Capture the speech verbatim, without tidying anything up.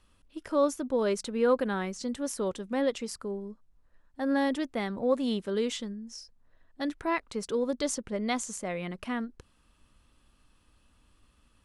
He caused the boys to be organized into a sort of military school, and learned with them all the evolutions, and practiced all the discipline necessary in a camp.